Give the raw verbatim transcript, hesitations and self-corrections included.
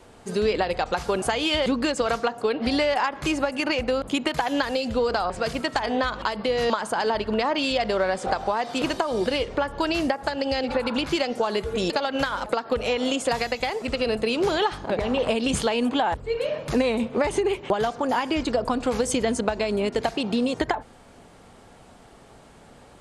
Duit lah dekat pelakon. Saya juga seorang pelakon. Bila artis bagi rate tu, kita tak nak nego tau. Sebab kita tak nak ada masalah di kemudian hari, ada orang rasa tak puas hati. Kita tahu rate pelakon ni datang dengan credibility dan quality. Kalau nak pelakon A-list lah katakan, kita kena terima lah. Yang ni A-list lain pula. Sini. Ni, where sini. Walaupun ada juga kontroversi dan sebagainya, tetapi Dini tetap